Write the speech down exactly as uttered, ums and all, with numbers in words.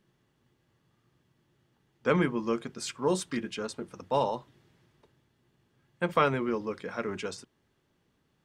Then we will look at the scroll speed adjustment for the ball. And finally we will look at how to adjust it.